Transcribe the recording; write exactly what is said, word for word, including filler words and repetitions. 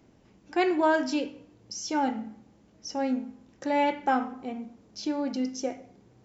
Kanwaljit Soin Soin Claire Tham and Chew Joo Chiat